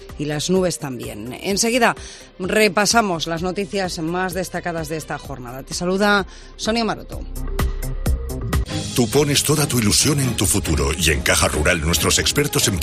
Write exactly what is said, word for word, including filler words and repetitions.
y las nubes también. Enseguida repasamos las noticias más destacadas de esta jornada. Te saluda Sonia Maroto. Tú pones toda tu ilusión en tu futuro y en Caja Rural nuestros expertos en